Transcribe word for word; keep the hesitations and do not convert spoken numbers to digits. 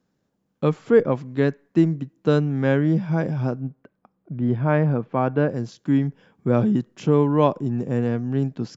afraid of getting bitten Mary hid behind her father and screamed while he threw rock in an to